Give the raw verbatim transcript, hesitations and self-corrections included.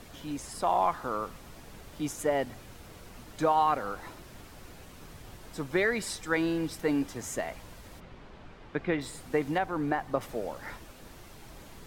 he saw her, he said, "Daughter." It's a very strange thing to say because they've never met before.